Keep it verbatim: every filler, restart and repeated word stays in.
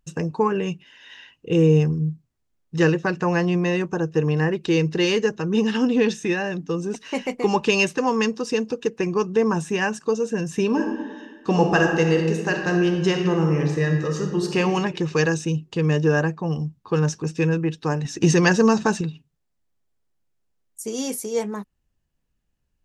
está en cole, eh, ya le falta un año y medio para terminar y que entre ella también a la universidad. Entonces, como que en este momento siento que tengo demasiadas cosas encima como para tener que estar también yendo a la universidad. Entonces busqué una que fuera así, que me ayudara con, con las cuestiones virtuales y se me hace más fácil. Sí, sí, es más